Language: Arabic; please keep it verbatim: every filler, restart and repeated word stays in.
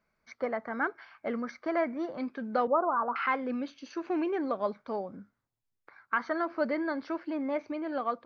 مشكلة، تمام. المشكلة دي انتوا تدوروا على حل، مش تشوفوا مين اللي غلطان. عشان لو فضلنا نشوف للناس مين اللي غلطان